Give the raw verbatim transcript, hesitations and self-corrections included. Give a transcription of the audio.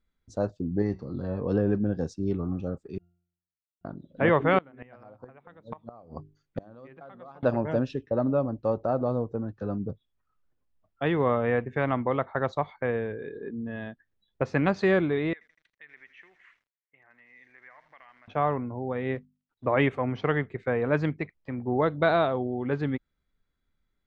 يساعد في البيت ولا ولا يلم الغسيل ولا مش عارف ايه. يعني ما ايوه كل فعلا، هي بينجح على دي فكره حاجه مالهاش صح. دعوه. يعني لو هي انت دي قاعد حاجه لوحدك صح ما فعلا. بتعملش الكلام ده، ما انت قاعد لوحدك ما بتعمل الكلام ده. ايوه هي دي فعلا، بقول لك حاجه صح. آه، ان بس الناس هي اللي ايه، اللي بتشوف، يعني اللي بيعبر عن مشاعره ان هو ايه، ضعيف او مش راجل كفايه، لازم تكتم جواك بقى، او لازم